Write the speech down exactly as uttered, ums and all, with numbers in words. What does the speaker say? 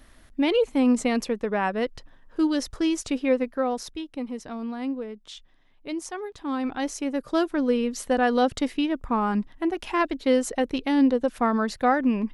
"Many things," answered the rabbit, who was pleased to hear the girl speak in his own language. "In summertime I see the clover leaves that I love to feed upon, and the cabbages at the end of the farmer's garden.